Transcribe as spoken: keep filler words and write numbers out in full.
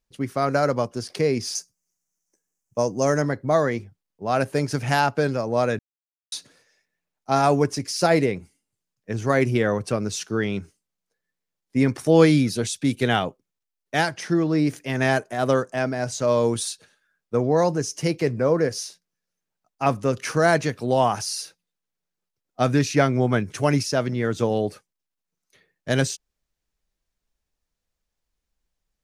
we found out about this case about Lorna McMurray, a lot of things have happened. A lot of uh, what's exciting is right here. What's on the screen. The employees are speaking out at TrueLeaf and at other M S Os. The world has taken notice of the tragic loss of this young woman, twenty-seven years old, and a